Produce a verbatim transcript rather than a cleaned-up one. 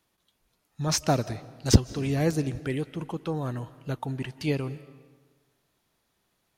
Más tarde, las autoridades del Imperio turco otomano la convirtieron